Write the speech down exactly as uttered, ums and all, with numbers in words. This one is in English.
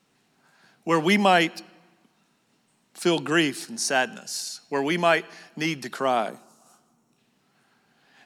where we might feel grief and sadness, where we might need to cry.